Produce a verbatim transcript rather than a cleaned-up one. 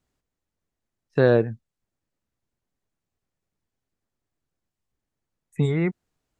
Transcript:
Sério. Sim,